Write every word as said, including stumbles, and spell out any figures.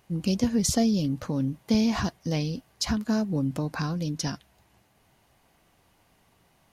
唔記得去西營盤爹核里參加緩步跑練習